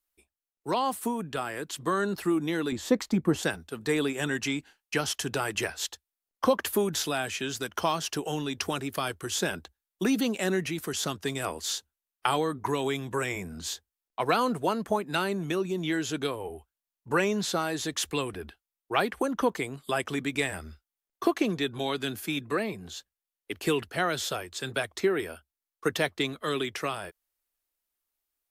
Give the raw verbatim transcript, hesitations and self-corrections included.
Raw food diets burn through nearly sixty percent of daily energy just to digest. Cooked food slashes that cost to only twenty-five percent, leaving energy for something else, our growing brains. Around one point nine million years ago, brain size exploded, right when cooking likely began. Cooking did more than feed brains. It killed parasites and bacteria, protecting early tribes.